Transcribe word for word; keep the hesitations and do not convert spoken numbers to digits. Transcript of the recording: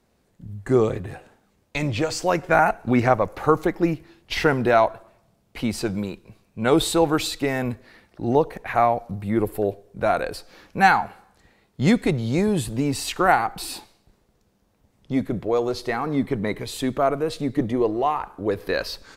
Good. And just like that, we have a perfectly trimmed out piece of meat. No silver skin. Look how beautiful that is. Now, you could use these scraps. You could boil this down. You could make a soup out of this. You could do a lot with this.